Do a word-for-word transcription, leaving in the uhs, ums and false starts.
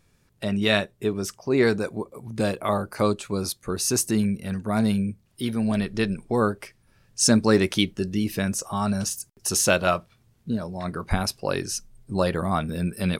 And yet it was clear that w- that our coach was persisting in running even when it didn't work, simply to keep the defense honest, to set up, you know, longer pass plays later on. And, and it